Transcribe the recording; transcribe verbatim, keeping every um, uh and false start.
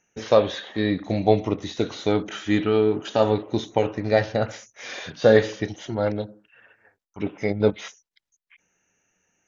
Sabes que, como bom portista que sou, eu prefiro, gostava que o Sporting ganhasse já este fim de semana, porque ainda, por-